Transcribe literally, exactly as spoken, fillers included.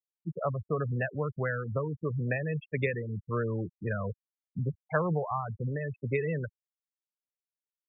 of a sort of network where those who have managed to get in through, you know, the terrible odds have managed to get in